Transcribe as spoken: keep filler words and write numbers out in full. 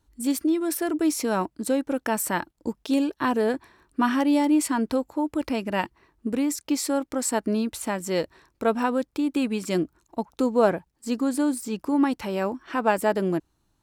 जिस्नि बोसोर बैसोआव, जयप्रकाशआ उकिल आरो माहारियारि सानथौखौ फोथायग्रा बृज किश'र प्रसादनि फिसाजो प्रभाबती देवीजों अक्ट'बर जिगुजौ जिगु मायथाइयाव हाबा जादोंमोन।